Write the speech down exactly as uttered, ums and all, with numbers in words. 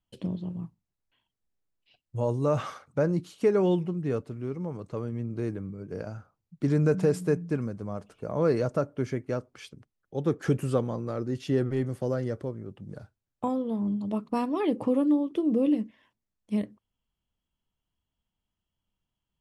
işte o zaman. Vallahi ben iki kere oldum diye hatırlıyorum ama tam emin değilim böyle ya. Birinde test Hmm. ettirmedim artık ya. Ama yatak döşek yatmıştım. O da kötü zamanlarda hiç yemeğimi falan yapamıyordum ya. Allah Allah. Bak ben var ya korona oldum böyle. Ya